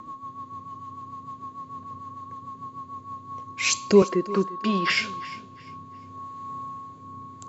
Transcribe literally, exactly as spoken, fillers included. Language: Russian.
что ты тупишь